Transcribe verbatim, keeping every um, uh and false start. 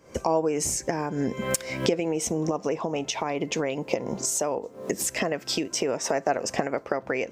always um, giving me some lovely homemade chai to drink, and so it's kind of cute too, so I thought it was kind of appropriate